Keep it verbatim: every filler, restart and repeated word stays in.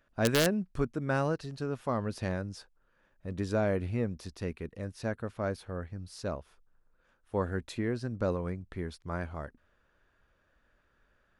I then put the mallet into the farmer's hands, and desired him to take it and sacrifice her himself, for her tears and bellowing pierced my heart.